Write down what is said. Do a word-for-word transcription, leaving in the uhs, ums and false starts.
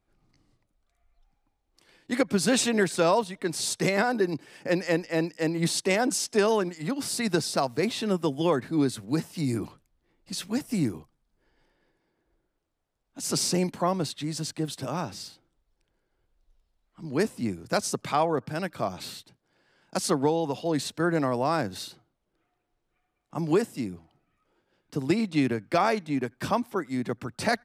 You can position yourselves, you can stand, and, and, and, and, and you stand still, and you'll see the salvation of the Lord who is with you. He's with you. That's the same promise Jesus gives to us. I'm with you. That's the power of Pentecost. That's the role of the Holy Spirit in our lives. I'm with you to lead you, to guide you, to comfort you, to protect